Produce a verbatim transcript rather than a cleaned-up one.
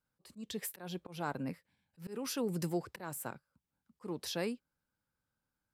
Ochotniczych Straży Pożarnych wyruszył w dwóch trasach. Krótszej